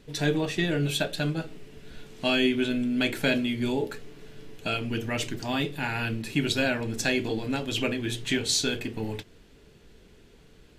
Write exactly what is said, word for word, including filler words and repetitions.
October last year, end of September, I was in Maker Faire, New York, um, with Raspberry Pi, and he was there on the table, and that was when it was just circuit board.